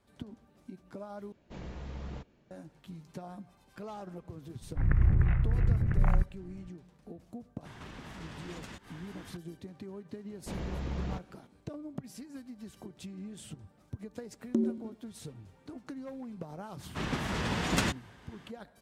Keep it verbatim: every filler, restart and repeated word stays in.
E claro é, que está claro na Constituição, toda a terra que o índio ocupa no dia de mil novecentos e oitenta e oito teria sido demarcada. Então não precisa de discutir isso, porque está escrito na Constituição. Então criou um embaraço, porque a